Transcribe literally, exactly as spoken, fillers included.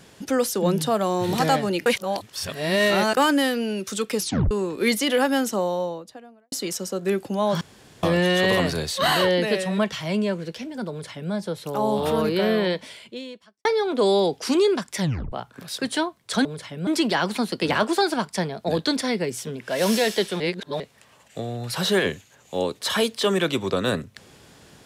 플러스 원처럼 음. 하다 네. 보니까 네. 아, 그거는 부족했어도 의지를 하면서 촬영을 할 수 있어서 늘 고마웠어요. 아, 네. 저도 감사했습니다. 네, 네. 정말 다행이야. 그래도 케미가 너무 잘 맞아서. 어, 그러니까요. 예. 이 박찬영도 군인 박찬영과 그렇죠? 전 너무 잘 맞은 야구 선수. 그러니까 야구 선수 박찬영 네. 어떤 차이가 있습니까? 연기할 때 좀. 어 사실 어 차이점이라기보다는